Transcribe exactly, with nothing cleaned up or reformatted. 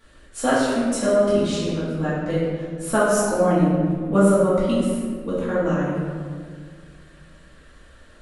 Such futility, she reflected, self-scorning, was of a piece with her life.